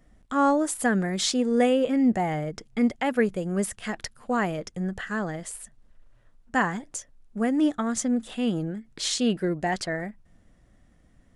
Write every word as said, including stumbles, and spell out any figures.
All summer she lay in bed, and everything was kept quiet in the palace. But when the autumn came, she grew better.